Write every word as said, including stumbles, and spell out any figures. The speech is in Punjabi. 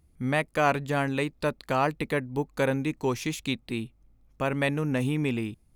ਮੈਂ ਘਰ ਜਾਣ ਲਈ ਤਤਕਾਲ ਟਿਕਟ ਬੁੱਕ ਕਰਨ ਦੀ ਕੋਸ਼ਿਸ਼ ਕੀਤੀ ਪਰ ਮੈਨੂੰ ਨਹੀਂ ਮਿਲੀ।